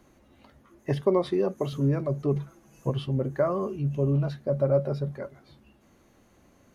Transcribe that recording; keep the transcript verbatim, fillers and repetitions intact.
Es conocida por su vida nocturna, por su mercado y por unas cataratas cercanas.